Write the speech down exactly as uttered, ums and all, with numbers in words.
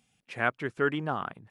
Chapter thirty-nine.